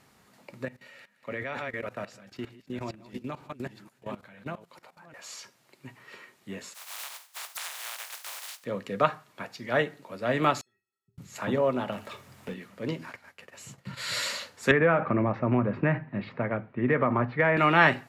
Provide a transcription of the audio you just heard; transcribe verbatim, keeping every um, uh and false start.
で、これが私たち日本人の、ね、お別れの言葉です。ね、イエスしておけば間違いございません。さようならと、ということになるわけです。それではこのマサもですね、従っていれば間違いのない